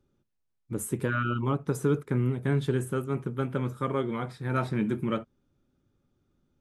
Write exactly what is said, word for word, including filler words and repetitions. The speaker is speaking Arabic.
بس كمرتب ثابت كان كانش لسه، لازم تبقى انت متخرج ومعاك شهاده عشان يديك مرتب.